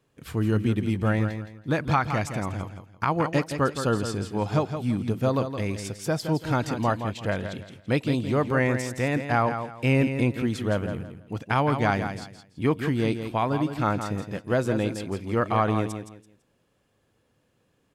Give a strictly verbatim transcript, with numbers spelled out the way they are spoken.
For your B two B brand, let Podcast Town help. Our expert services will help you develop a successful content marketing strategy, making your brand stand out and increase revenue. With our guidance, you'll create quality content that resonates with your audience.